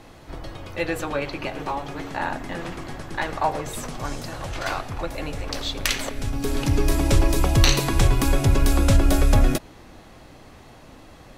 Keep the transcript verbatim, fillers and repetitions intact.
it is a way to get involved with that, and I'm always wanting to help her out with anything that she needs.